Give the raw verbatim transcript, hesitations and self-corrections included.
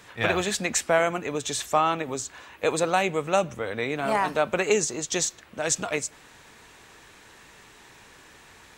Yeah. But it was just an experiment. It was just fun. It was it was a labour of love, really, you know. Yeah. And, uh, but it is. It's just. It's not. It's.